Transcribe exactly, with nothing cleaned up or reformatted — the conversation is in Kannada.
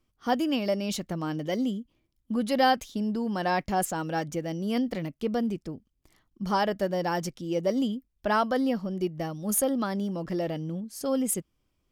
ಹದಿನೇಳನೇ ಶತಮಾನದಲ್ಲಿ, ಗುಜರಾತ್ ಹಿಂದೂ ಮರಾಠಾ ಸಾಮ್ರಾಜ್ಯದ ನಿಯಂತ್ರಣಕ್ಕೆ ಬಂದಿತು, ಭಾರತದ ರಾಜಕೀಯದಲ್ಲಿ ಪ್ರಾಬಲ್ಯ ಹೊಂದಿದ್ದ ಮುಸಲ್ಮಾನೀ ಮೊಘಲರನ್ನು ಸೋಲಿಸಿತು.